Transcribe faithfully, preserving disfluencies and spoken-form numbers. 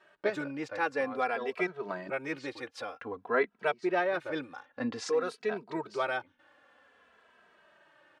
जुन निष्ठा जैनद्वारा लिखित र निर्देशित छ र पिराया फिल्ममा टोरस्टिन ग्रुडद्वारा